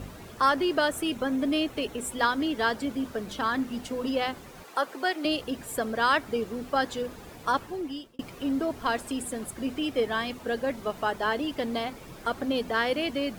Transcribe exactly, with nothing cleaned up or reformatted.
आदिवासी बंधने ते इस्लामी राज्य दी पन्छान गी छोड़ियै अकबर ने इक सम्राट दे रूपा च आपूं गी इक इंडो फारसी संस्कृति दे राहें प्रगट वफादारी कन्नै अपने दायरे दे